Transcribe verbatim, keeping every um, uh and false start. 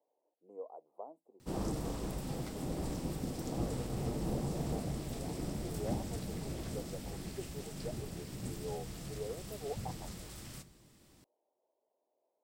neo-advanced research. Neo